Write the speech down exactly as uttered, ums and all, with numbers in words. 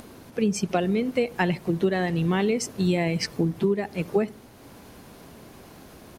Principalmente a la escultura de animales y a escultura ecuestre.